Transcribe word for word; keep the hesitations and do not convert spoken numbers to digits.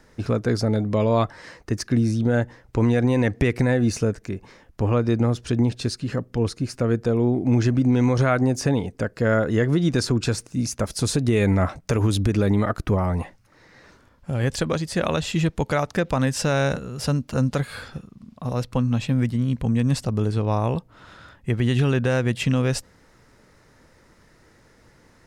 V letech zanedbalo a teď sklízíme poměrně nepěkné výsledky. Pohled jednoho z předních českých a polských stavitelů může být mimořádně cenný. Tak jak vidíte současný stav? Co se děje na trhu s bydlením aktuálně? Je třeba říci, Aleši, že po krátké panice se ten trh, alespoň v našem vidění, poměrně stabilizoval. Je vidět, že lidé většinově